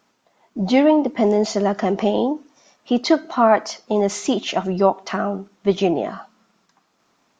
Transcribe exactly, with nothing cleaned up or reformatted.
During the Peninsula Campaign, he took part in the Siege of Yorktown, Virginia.